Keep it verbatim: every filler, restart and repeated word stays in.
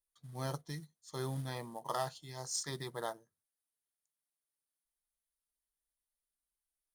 Su muerte fue una hemorragia cerebral.